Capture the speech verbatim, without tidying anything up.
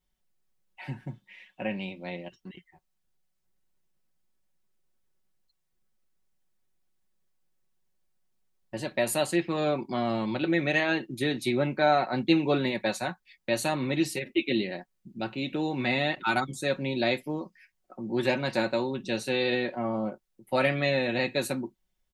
अरे नहीं भाई, ऐसा नहीं है। वैसे पैसा सिर्फ अ, अ, मतलब मैं मेरा जो जीवन का अंतिम गोल नहीं है पैसा। पैसा मेरी सेफ्टी के लिए है। बाकी तो मैं आराम से अपनी लाइफ गुजारना चाहता हूँ, जैसे फॉरेन में रहकर सब